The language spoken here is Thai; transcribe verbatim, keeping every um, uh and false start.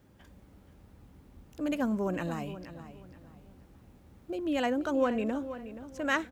ไม่ได้กังวลอะไรไม่มีอะไรต้องกังวลนี่เนาะใช่ไหม